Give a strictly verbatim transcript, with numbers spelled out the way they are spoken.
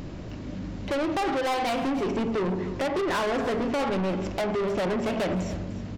twenty-fourth July nineteen sixty-two, thirteen hours thirty-four minutes and zero seven seconds.